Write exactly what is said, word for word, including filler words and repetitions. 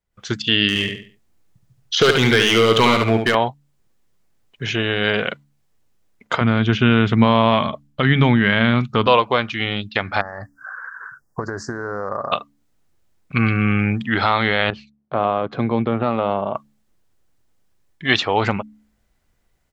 自己设定的一个重要的目标，就是可能就是什么呃运动员得到了冠军奖牌，或者是嗯宇航员呃成功登上了月球什么的。